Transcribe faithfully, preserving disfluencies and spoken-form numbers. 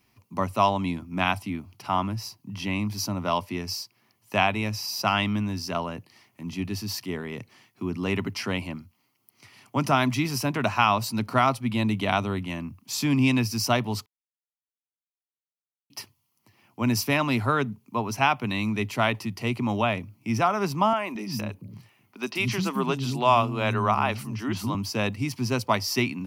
Bartholomew, Matthew, Thomas, James the son of Alphaeus, Thaddeus, Simon the Zealot, and Judas Iscariot, who would later betray him. One time, Jesus entered a house, and the crowds began to gather again. Soon he and his disciples. When his family heard what was happening, they tried to take him away. He's out of his mind, they said. But the teachers of religious law who had arrived from Jerusalem said, he's possessed by Satan.